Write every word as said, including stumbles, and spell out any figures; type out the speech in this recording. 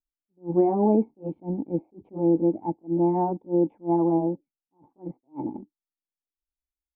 The railway station is situated at the narrow gauge railway of Lisbonne.